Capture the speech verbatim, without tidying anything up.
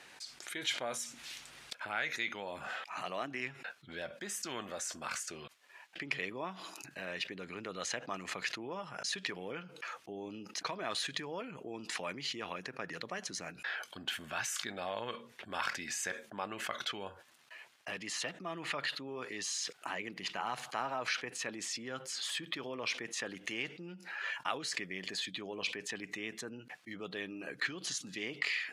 Viel Spaß. Hi Gregor. Hallo Andi. Wer bist du und was machst du? Ich bin Gregor, ich bin der Gründer der Sepp-Manufaktur Südtirol und komme aus Südtirol und freue mich, hier heute bei dir dabei zu sein. Und was genau macht die Sepp-Manufaktur? Die Sepp-Manufaktur ist eigentlich darauf spezialisiert, Südtiroler Spezialitäten, ausgewählte Südtiroler Spezialitäten über den kürzesten Weg